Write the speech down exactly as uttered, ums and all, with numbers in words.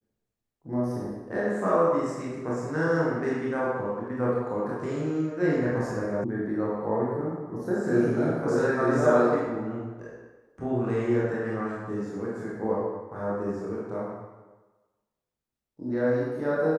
Como assim? Ele fala disso, que tipo assim, não, bebida alcoólica, bebida alcoólica tem lei, né, pra ser legal. Bebida alcoólica, com certeza, né? Pra ser Foi legalizado, legalizado. tipo, n- por lei até menor de dezoito ou maior de dezoito e tal. E aí que a